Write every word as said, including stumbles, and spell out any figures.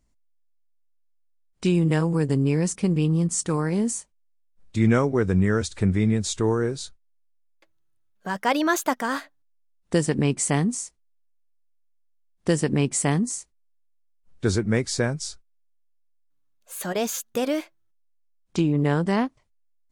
Do you know where the nearest convenience store is? Do you know where the nearest convenience store is? わかりましたか? Does it make sense? Does it make sense? Does it make sense? それ知ってる? Do you know that?